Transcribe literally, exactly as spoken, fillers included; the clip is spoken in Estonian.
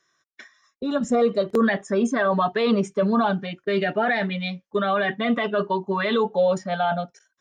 Ilmselgelt tunned sa ise oma peenist ja munandeid kõige paremini, kuna oled nendega kogu elu koos elanud.